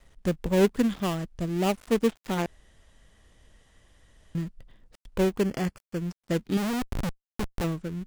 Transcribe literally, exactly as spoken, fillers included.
the broken heart, the love for the silent, spoken accents that even Beethoven